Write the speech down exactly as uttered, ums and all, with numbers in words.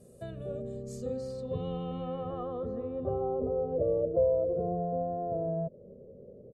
Ce soir, j'ai la maladie.